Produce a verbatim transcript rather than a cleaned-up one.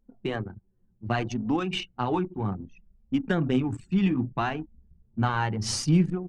A pena vai de dois a oito anos. E também o filho e o pai, na área civil,